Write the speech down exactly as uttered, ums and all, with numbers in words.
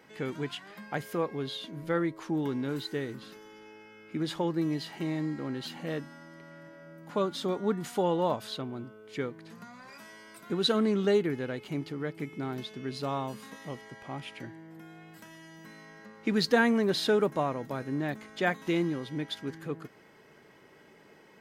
coat, which I thought was very cool in those days. He was holding his hand on his head, quote, so it wouldn't fall off, someone joked. It was only later that I came to recognize the resolve of the posture. He was dangling a soda bottle by the neck, Jack Daniels mixed with Coca-Cola.